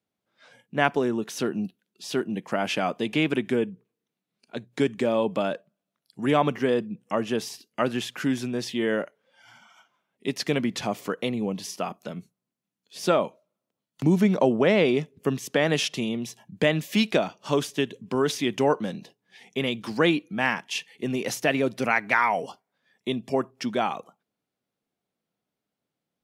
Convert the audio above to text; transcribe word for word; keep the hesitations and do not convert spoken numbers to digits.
Napoli looked certain certain to crash out. They gave it a good a good go, but Real Madrid are just are just cruising this year. It's going to be tough for anyone to stop them. So, moving away from Spanish teams, Benfica hosted Borussia Dortmund in a great match in the Estadio Dragão in Portugal.